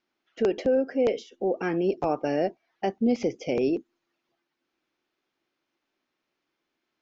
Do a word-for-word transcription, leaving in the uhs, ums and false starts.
to Turkish or any other ethnicity.